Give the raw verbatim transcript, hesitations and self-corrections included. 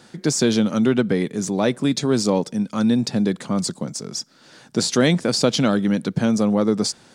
decision under debate is likely to result in unintended consequences. The strength of such an argument depends on whether the